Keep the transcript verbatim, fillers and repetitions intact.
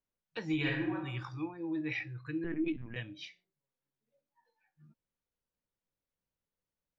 Ad yernu ad yexḍu i wid iḥedqen armi d ulamek.